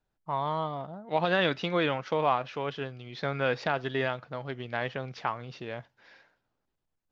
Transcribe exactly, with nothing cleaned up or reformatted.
啊，我好像有听过一种说法，说是女生的下肢力量可能会比男生强一些。